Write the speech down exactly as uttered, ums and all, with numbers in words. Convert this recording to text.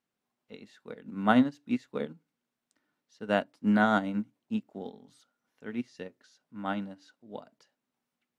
a squared minus b squared. So that's nine equals thirty-six minus what?